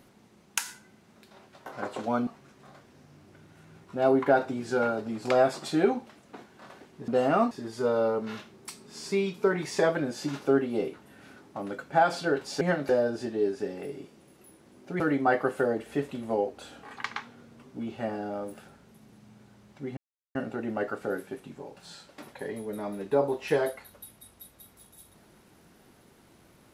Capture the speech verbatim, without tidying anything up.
That's one. Now we've got these uh, these last two down. This is um, C thirty-seven and C thirty-eight. On the capacitor it says it is a three hundred thirty microfarad fifty volt. We have three hundred thirty microfarad fifty volts. Okay, when I'm going to double check.